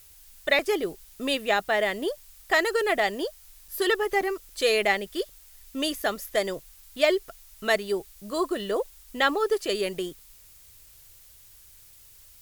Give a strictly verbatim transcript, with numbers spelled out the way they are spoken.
ప్రజలు మీ వ్యాపారాన్ని కనుగొనడాన్ని సులభతరం చేయడానికి మీ సంస్థను యెల్ప్ మరియు గూగుల్లో నమోదు చేయండి.